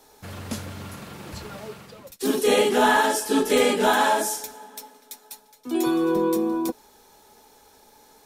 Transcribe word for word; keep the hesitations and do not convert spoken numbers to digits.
Tout est grâce, tout est grâce.